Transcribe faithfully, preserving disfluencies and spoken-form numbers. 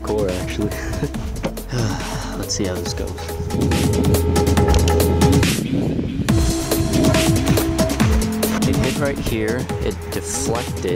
core actually. Let's see how this goes. It hit right here, it deflected.